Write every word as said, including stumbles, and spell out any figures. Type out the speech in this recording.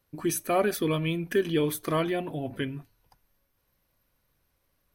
Conquistare solamente gli Australian Open.